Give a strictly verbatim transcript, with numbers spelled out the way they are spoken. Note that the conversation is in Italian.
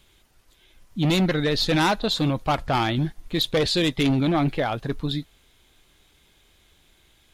I membri del Senato sono part-time, che spesso detengono anche altre posizioni.